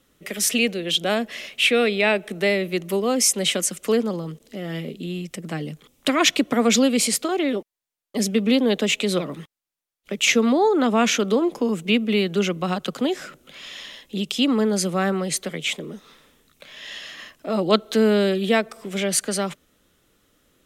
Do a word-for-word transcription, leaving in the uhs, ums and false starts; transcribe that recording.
розслідуєш, да? Що, як, де відбулось, на що це вплинуло е, і так далі. Трошки про важливість історії з біблійної точки зору. Чому, на вашу думку, в Біблії дуже багато книг, які ми називаємо історичними? От, як вже сказав